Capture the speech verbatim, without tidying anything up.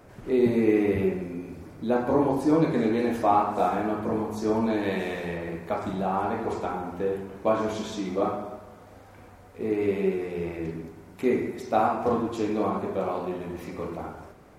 E la promozione che ne viene fatta è una promozione capillare, costante, quasi ossessiva, e che sta producendo anche però delle difficoltà.